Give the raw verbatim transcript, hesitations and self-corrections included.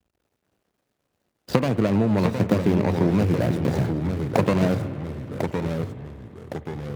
Sodankylän mummolassa käsiin osuu mehiläispesä. Kotona